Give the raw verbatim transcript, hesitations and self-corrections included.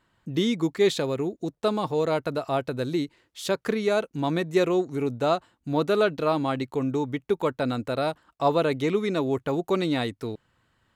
D Gukesh ಅವರು ಉತ್ತಮ ಹೋರಾಟದ ಆಟದಲ್ಲಿ ಶಖ್ರಿಯಾರ್ ಮಮೆದ್ಯರೋವ್ ವಿರುದ್ಧ ಮೊದಲ ಡ್ರಾ ಮಾಡಿಕೊಂಡು ಬಿಟ್ಟುಕೊಟ್ಟ ನಂತರ ಅವರ ಗೆಲುವಿನ ಓಟವು ಕೊನೆಯಾಯಿತು.